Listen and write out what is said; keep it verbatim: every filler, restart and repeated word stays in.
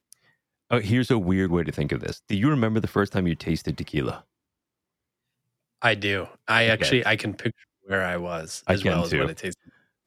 Oh, here's a weird way to think of this. Do you remember the first time you tasted tequila? I do. I okay. actually, I can picture where I was as I well as what it tasted.